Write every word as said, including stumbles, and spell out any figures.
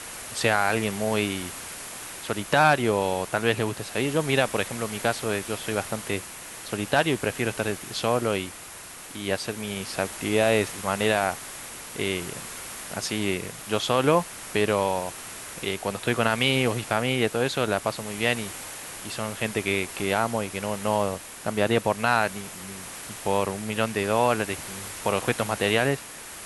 sea alguien muy solitario o tal vez le guste salir. Yo, mira, por ejemplo, en mi caso, yo soy bastante solitario y prefiero estar solo y, y hacer mis actividades de manera eh, así, yo solo, pero eh, cuando estoy con amigos y familia y todo eso, la paso muy bien y, y son gente que, que amo y que no, no cambiaría por nada, ni, ni por un millón de dólares, ni por objetos materiales.